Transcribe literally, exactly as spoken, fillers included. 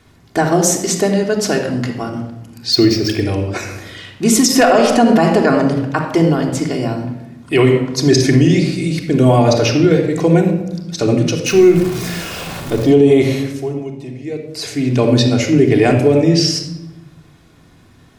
Daraus ist eine Überzeugung geworden. So ist es, genau. Wie ist es für euch dann weitergegangen ab den neunziger Jahren? Ja, zumindest für mich, ich bin da aus der Schule gekommen, aus der Landwirtschaftsschule. Natürlich voll motiviert, wie damals in der Schule gelernt worden ist.